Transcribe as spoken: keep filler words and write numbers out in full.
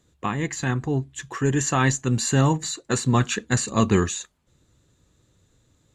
by example, to criticize themselves as much as others.